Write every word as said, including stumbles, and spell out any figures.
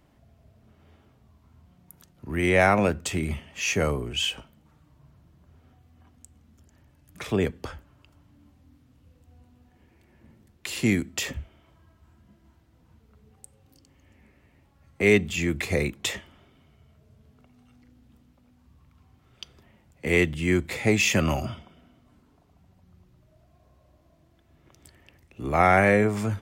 reality shows, clip, cute, educate, educational, live